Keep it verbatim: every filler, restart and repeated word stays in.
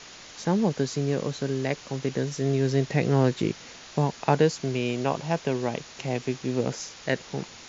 Some of the seniors also lack confidence in using technology, while others may not have the right caregivers at home.